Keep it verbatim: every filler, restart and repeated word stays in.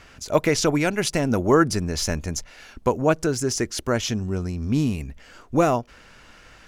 Okay, so we understand the words in this sentence, but what does this expression really mean? Well,